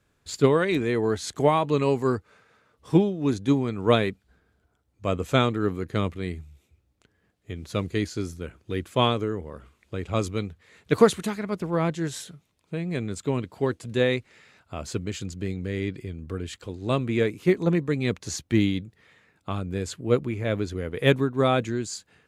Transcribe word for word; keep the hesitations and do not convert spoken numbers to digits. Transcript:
story. They were squabbling over who was doing right by the founder of the company, in some cases the late father or late husband. And of course, we're talking about the Rogers thing, and it's going to court today. Uh, submissions being made in British Columbia. Here, let me bring you up to speed on this. What we have is we have Edward Rogers,